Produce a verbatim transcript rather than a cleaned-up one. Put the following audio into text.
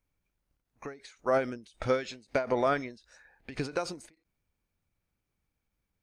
Greeks, Romans, Persians, Babylonians, because it doesn't fit